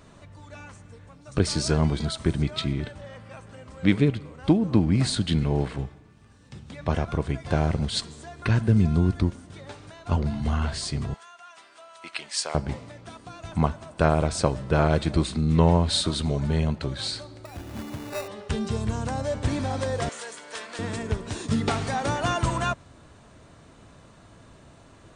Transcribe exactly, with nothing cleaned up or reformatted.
Precisamos nos permitir viver tudo isso de novo para aproveitarmos cada minuto ao máximo e, quem sabe, matar a saudade dos nossos momentos.